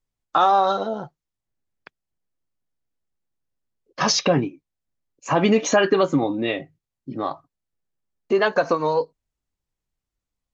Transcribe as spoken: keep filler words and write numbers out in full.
ああ、確かに。サビ抜きされてますもんね。今。で、なんかその、